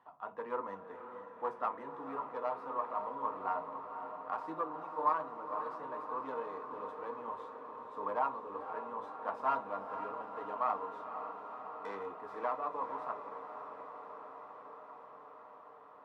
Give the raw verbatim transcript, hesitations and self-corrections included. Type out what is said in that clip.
anteriormente, pues también tuvieron que dárselo a Ramón Orlando. Ha sido el único año, me parece, en la historia de, de los premios soberanos, de los premios Casandra, anteriormente llamados, eh, que se le ha dado a dos artistas.